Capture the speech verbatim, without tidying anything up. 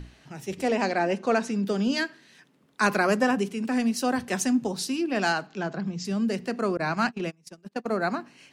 Así es que les agradezco la sintonía a través de las distintas emisoras que hacen posible la, la transmisión de este programa y la emisión de este programa